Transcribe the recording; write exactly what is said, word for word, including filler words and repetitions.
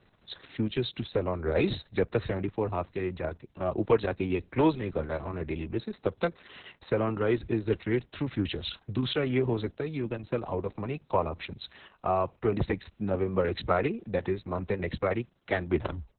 Futures to cell on rise, जब तक seventy four half के जाके ऊपर जाके ये क्लोज नहीं कर रहा है ऑन अ डेली बेसिस, तब तक cell on rise is the trade through futures. दूसरा ये हो सकता है you can sell out of money call options, twenty six November expiry, that is month and expiry can be done.